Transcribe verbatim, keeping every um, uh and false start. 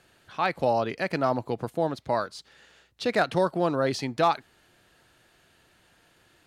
high-quality, economical performance parts. Check out Torque One Racing dot com.